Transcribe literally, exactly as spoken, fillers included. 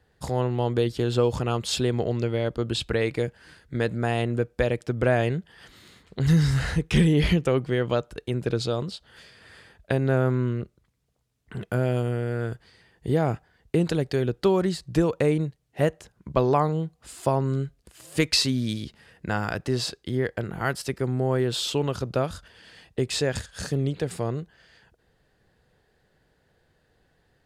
Gewoon allemaal een beetje zogenaamd slimme onderwerpen bespreken met mijn beperkte brein. Creëert ook weer wat interessants. En um, uh, ja, intellectuele tories, deel één, het belang van fictie. Nou, het is hier een hartstikke mooie zonnige dag. Ik zeg, geniet ervan.